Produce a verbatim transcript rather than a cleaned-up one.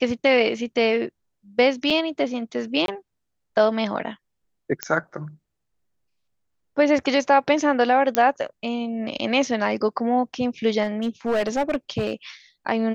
Que si te, si te ves bien y te sientes bien, todo mejora. Exacto. Pues es que yo estaba pensando, la verdad, en, en eso, en algo como que influya en mi fuerza, porque hay